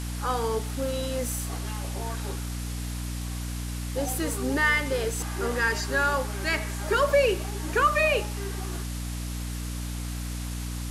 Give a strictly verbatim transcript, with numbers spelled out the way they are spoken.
Oh, please. This is madness. Oh gosh, no. Kofi! Kofi!